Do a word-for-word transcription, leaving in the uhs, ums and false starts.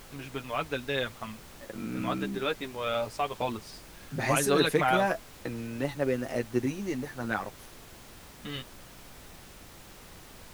مش بالمعدل ده يا محمد، المعدل دلوقتي صعب خالص. بحس وعايز ان اقول لك مع الفكره ان احنا بقينا قادرين ان احنا نعرف. مم.